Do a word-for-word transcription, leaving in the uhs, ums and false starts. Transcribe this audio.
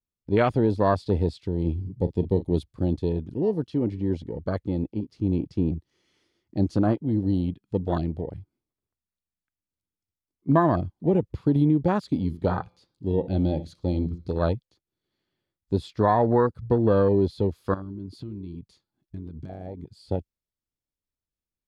The author is lost to history, but the book was printed a little over two hundred years ago, back in eighteen eighteen. And tonight we read The Blind Boy. "Mama, what a pretty new basket you've got," little Emma exclaimed with delight. "The straw work below is so firm and so neat, and the bag such